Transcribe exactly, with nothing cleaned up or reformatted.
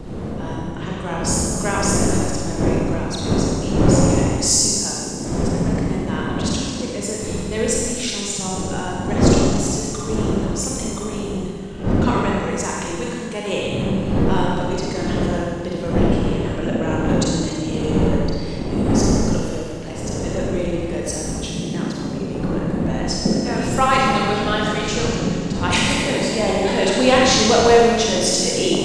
Um, I had grouse, grouse there, the first time I ate grouse, but it was it was, yeah, it was superb. So I recommend that. I'm just trying to think, there's a, there is a Liechtenstein uh, restaurant, this is green, something green, I can't remember exactly, we couldn't get in, um, but we did go and have a bit of a recce and have a look around, looked at the menu, and it was got a feel for the place, it looked really good, so I think that was probably a good bet. Yeah, frightened them with my three children. I could, yeah, you could. We actually, where we chose to eat,